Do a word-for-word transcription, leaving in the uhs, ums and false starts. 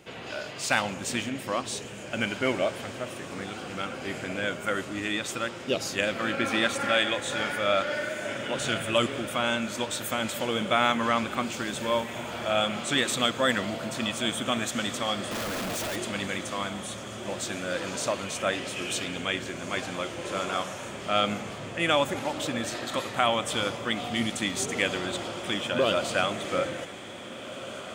uh, sound decision for us. And then the build-up, fantastic. I mean, look at the amount of people in there. Very, were you here yesterday? Yes. Yeah, very busy yesterday. Lots of uh, lots of local fans, lots of fans following BAM around the country as well. Um, so yeah, it's a no-brainer, and we'll continue to do. So we've done this many times. We've done it in the States many, many times. Lots in the in the southern states. We've seen amazing, amazing local turnout. Um, and you know, I think boxing is it's got the power to bring communities together, as cliche as right. that sounds, but.